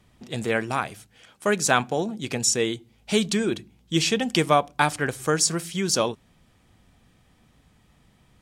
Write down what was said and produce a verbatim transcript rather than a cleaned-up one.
in their life. For example, you can say, "Hey dude, you shouldn't give up after the first refusal."